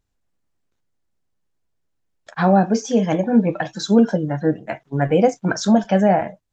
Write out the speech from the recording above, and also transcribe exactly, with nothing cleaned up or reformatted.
هو بصي غالبا بيبقى الفصول في ال- في المدارس مقسومه لكذا